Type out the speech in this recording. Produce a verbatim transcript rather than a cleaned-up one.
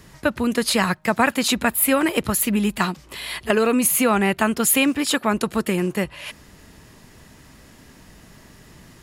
punto c h, partecipazione e possibilità. La loro missione è tanto semplice quanto potente.